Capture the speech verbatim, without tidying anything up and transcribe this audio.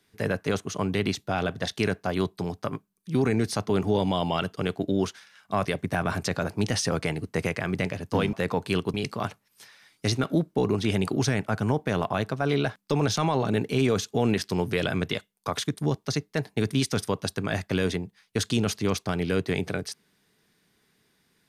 teitä, että joskus on dedis päällä, pitäisi kirjoittaa juttu, mutta juuri nyt satuin huomaamaan, että on joku uusi aatio, pitää vähän tsekata, että mitä se oikein niin kuin tekeekään, miten se toimii, teekö kilkumiikaan. Ja sitten mä uppoudun siihen niin kuin usein aika nopealla aikavälillä. Tuommoinen samanlainen ei olisi onnistunut vielä, en mä tiedä, kaksikymmentä vuotta sitten. Niin kuin viisitoista vuotta sitten mä ehkä löysin, jos kiinnosti jostain, niin löytyy internetistä